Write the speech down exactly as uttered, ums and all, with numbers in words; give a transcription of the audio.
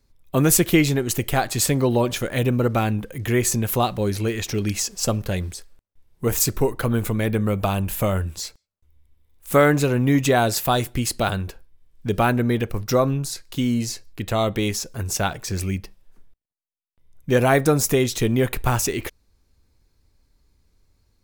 On this occasion it was to catch a single launch for Edinburgh band Grace and the Flatboys' latest release, Sometimes, with support coming from Edinburgh band Ferns. Ferns are a new jazz five-piece band. The band are made up of drums, keys, guitar, bass and sax as lead. They arrived on stage to a near capacity